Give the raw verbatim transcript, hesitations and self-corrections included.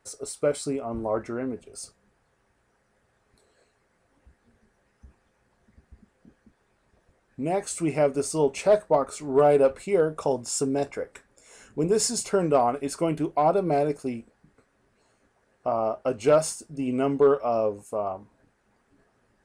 especially on larger images. Next, we have this little checkbox right up here called Symmetric. When this is turned on, it's going to automatically uh, adjust the number of um,